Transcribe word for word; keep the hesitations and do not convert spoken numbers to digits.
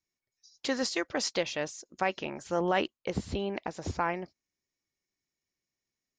To the superstitious Vikings the light is seen as a sign of